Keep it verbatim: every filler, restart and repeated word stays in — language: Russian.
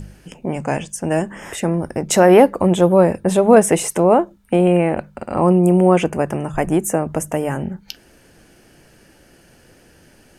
мне кажется, да. В общем, человек, он живое, живое существо, и он не может в этом находиться постоянно.